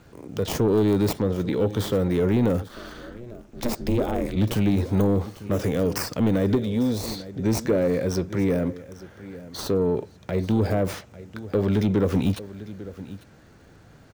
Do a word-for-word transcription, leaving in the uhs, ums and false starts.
that show earlier this month with the orchestra and the arena, just D I, literally no, nothing else. I mean, I did use this guy as a preamp, so I do have a little bit of an E Q.